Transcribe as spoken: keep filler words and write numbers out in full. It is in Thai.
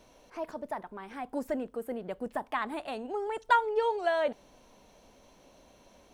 ให้เขาไปจัดดอกไม้ให้กูสนิทกูสนิทเดี๋ยวกูจัดการให้เองมึงไม่ต้องยุ่งเลย